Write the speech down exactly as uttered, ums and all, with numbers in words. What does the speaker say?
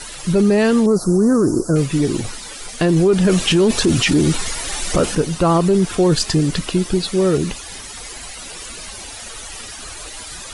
The man was weary of you, and would have jilted you, but that Dobbin forced him to keep his word.